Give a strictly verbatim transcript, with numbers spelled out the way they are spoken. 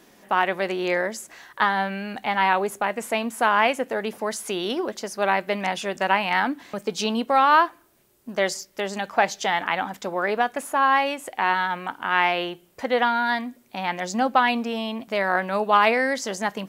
bought over the years, um, and I always buy the same size, a thirty-four C, which is what I've been measured that I am. With the Genie bra, there's there's no question. I don't have to worry about the size. Um, I put it on, and there's no binding. There are no wires. There's nothing